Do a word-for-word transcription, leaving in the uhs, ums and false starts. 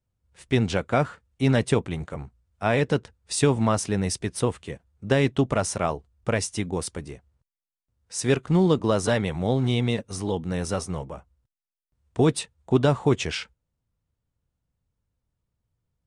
В пинджаках и на тепленьком, а этот все в масляной спецовке, да и ту просрал, прости господи. Сверкнула глазами молниями злобная зазноба. Поть, куда хочешь.